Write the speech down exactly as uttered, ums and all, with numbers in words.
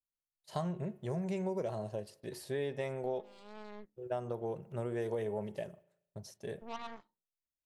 さん、ん ?よん 言語ぐらい話されてて、スウェーデン語、フィンランド語、ノルウェー語、英語みたいな感じで。